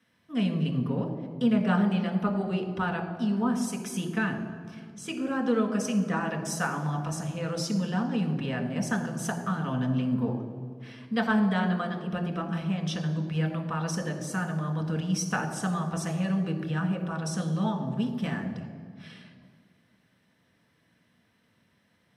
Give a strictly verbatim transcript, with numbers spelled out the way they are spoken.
Ngayong linggo, inagahan nilang pag-uwi para iwas siksikan. Sigurado raw kasing daragsa ang mga pasahero simula ngayong Biyernes hanggang sa araw ng linggo. Nakahanda naman ang iba't ibang ahensya ng gobyerno para sa dagsa ng mga motorista at sa mga pasaherong bibiyahe para sa long weekend.